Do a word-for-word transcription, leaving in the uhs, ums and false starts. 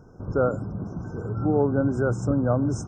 Da bu organizasyon yanlış